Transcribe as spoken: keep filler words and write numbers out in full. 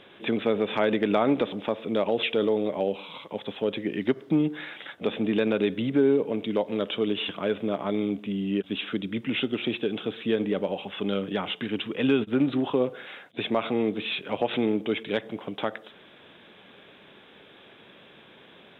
beziehungsweise das Heilige Land. Das umfasst in der Ausstellung auch, auch das heutige Ägypten. Das sind die Länder der Bibel und die locken natürlich Reisende an, die sich für die biblische Geschichte interessieren, die aber auch auf so eine ja, spirituelle Sinnsuche sich machen, sich erhoffen durch direkten Kontakt